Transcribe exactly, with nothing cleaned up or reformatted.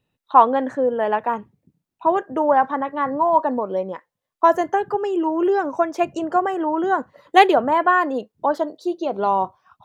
ขอเงินคืนเลยแล้วกัน เพราะว่าดูแล้วพนักงานโง่กันหมดเลยเนี่ย คอลเซนเตอร์ก็ไม่รู้เรื่อง คนเช็กอินก็ไม่รู้เรื่อง แล้วเดี๋ยวแม่บ้านอีก โอ๊ย ฉันขี้เกียจรอ